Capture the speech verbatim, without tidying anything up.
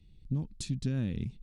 Not today.